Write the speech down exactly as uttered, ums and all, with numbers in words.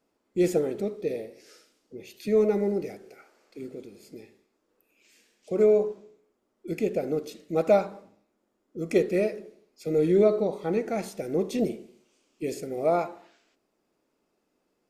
イエス様にとって必要なものであったということですね。これを受けた後、また受けてその誘惑を跳ね返した後に、イエス様は